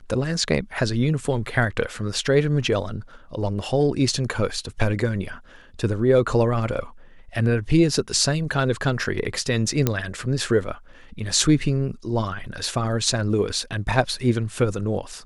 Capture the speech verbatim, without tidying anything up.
The landscape has a uniform character from the Strait of Magellan along the whole eastern coast of Patagonia to the Rio Colorado, and it appears that the same kind of country extends inland from this river in a sweeping line as far as San Luis and perhaps even further north.